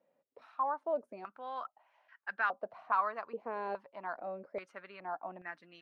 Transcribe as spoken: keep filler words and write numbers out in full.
powerful example about the power that we have in our own creativity and our own imagination